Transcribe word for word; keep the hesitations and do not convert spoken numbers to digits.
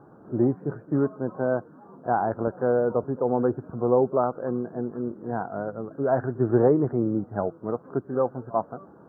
briefje gestuurd met uh, ja, eigenlijk uh, dat u het allemaal een beetje op zijn beloop laat en, en, en ja, uh, u eigenlijk de vereniging niet helpt. Maar dat schudt u wel van zich af, hè?